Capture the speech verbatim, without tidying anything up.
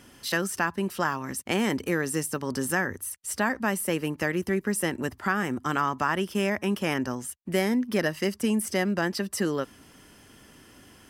show-stopping flowers, and irresistible desserts. Start by saving thirty-three percent with Prime on all body care and candles. Then get a fifteen-stem bunch of tulips.